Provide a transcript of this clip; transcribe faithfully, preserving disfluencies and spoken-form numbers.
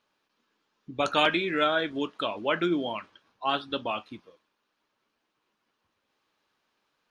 "Bacardi Rye Vodka, what do you want?" asked the barkeeper.